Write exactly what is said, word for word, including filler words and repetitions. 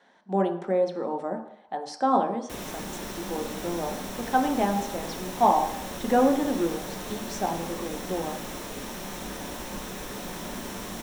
Morning prayers were over, and the scholars, some sixty boys below, were coming downstairs from the hall to go into the rooms each side of the great door.